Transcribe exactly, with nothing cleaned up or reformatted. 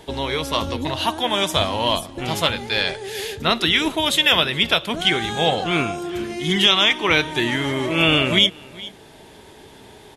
この良さとこの箱の良さを足されて、うん、なんと ユーフォー シネマで見た時よりも、うん、いいんじゃないこれっていう雰囲気、うん